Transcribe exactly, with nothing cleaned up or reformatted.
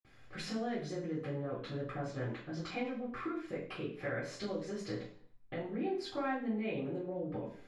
Priscilla exhibited the note to the president as a tangible proof that Kate Ferris still existed, and re inscribed the name in the roll book.